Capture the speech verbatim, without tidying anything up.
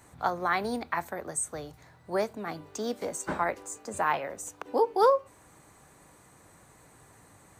aligning effortlessly with my deepest heart's desires. Whoop, whoop.